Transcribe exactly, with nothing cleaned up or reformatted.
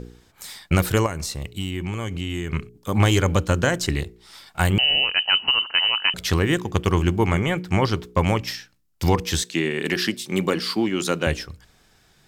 на фрилансе. И многие мои работодатели, они к человеку, который в любой момент может помочь творчески решить небольшую задачу.